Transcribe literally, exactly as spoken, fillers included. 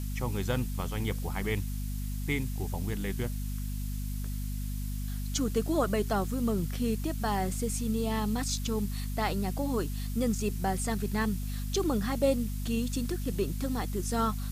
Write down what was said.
cho người dân và doanh nghiệp của hai bên. Tin của phóng viên Lê Tuyết. Chủ tịch Quốc hội bày tỏ vui mừng khi tiếp bà Cecilia Malmström tại nhà Quốc hội nhân dịp bà sang Việt Nam, chúc mừng hai bên ký chính thức hiệp định thương mại tự do